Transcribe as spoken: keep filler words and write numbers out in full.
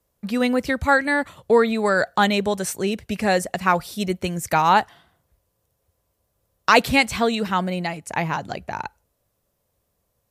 arguing with your partner or you were unable to sleep because of how heated things got, I can't tell you how many nights I had like that.